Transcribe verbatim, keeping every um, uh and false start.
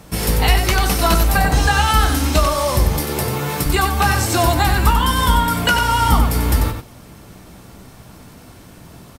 Ed io sto aspettando, ti ho perso nel mondo.